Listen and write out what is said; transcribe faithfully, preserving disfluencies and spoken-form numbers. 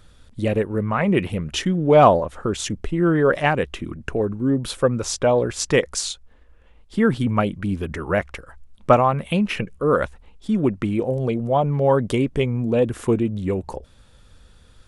Yet it reminded him too well of her superior attitude toward rubes from the stellar Styx. Here he might be the director, but on ancient Earth he would be only one more gaping lead-footed yokel.